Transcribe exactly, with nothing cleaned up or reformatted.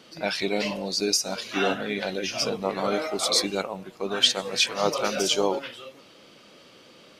اخیراً موضع سختگیرانهای علیه زندانهای خصوصی در امریکا داشتند و چقدر هم بجا بود.